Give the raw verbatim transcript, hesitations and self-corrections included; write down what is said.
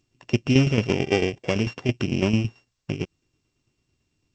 ¿Qué piensas o, o cuál es tu opinión